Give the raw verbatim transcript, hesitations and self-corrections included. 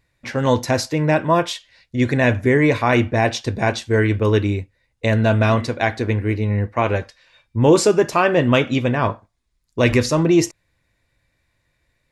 internal testing that much, you can have very high batch-to-batch variability in the amount of active ingredient in your product. Most of the time, it might even out. Like if somebody's